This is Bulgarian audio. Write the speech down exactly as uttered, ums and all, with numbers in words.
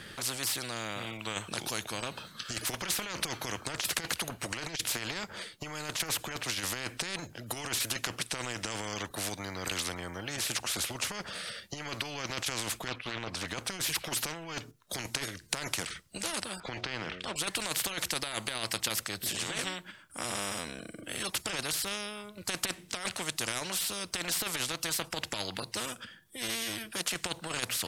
Зависи на, да. на кой кораб. И какво представлява този кораб? Значи така като го погледнеш целия, има една част, в която живеете, горе седи капитана и дава ръководни нареждания, нали? И всичко се случва. Има долу една част, в която има двигател и всичко останало е конте... танкер. Да, да. Контейнер. Обзето надстройката, да, бялата част, където си живеем. Uh-huh. А, и отпреде са, те, те танковите реално са, те не се виждат, те са под палубата и вече и под морето са